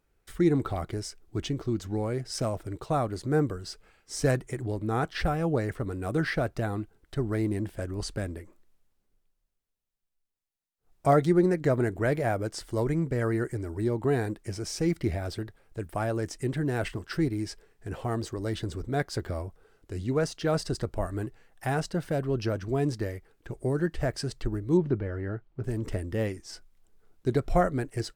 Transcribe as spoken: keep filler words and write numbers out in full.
Freedom Caucus, which includes Roy, Self, and Cloud as members, said it will not shy away from another shutdown to rein in federal spending. Arguing that Governor Greg Abbott's floating barrier in the Rio Grande is a safety hazard that violates international treaties and harms relations with Mexico, the U S Justice Department asked a federal judge Wednesday to order Texas to remove the barrier within ten days. The department is